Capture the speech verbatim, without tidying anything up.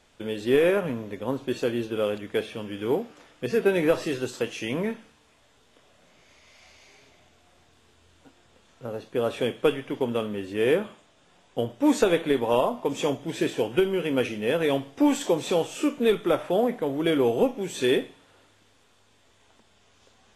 de Mézières, une des grandes spécialistes de la rééducation du dos. Mais c'est un exercice de stretching. La respiration n'est pas du tout comme dans le Mézières. On pousse avec les bras, comme si on poussait sur deux murs imaginaires, et on pousse comme si on soutenait le plafond et qu'on voulait le repousser.